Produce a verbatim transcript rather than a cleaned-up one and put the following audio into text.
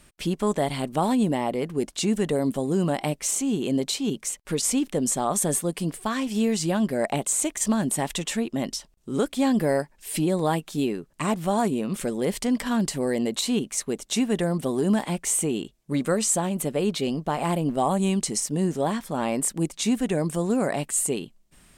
People that had volume added with Juvederm Voluma X C in the cheeks perceived themselves as looking five years younger at six months after treatment. Look younger, feel like you. Add volume for lift and contour in the cheeks with Juvederm Voluma X C. Reverse signs of aging by adding volume to smooth laugh lines with Juvederm Volure X C.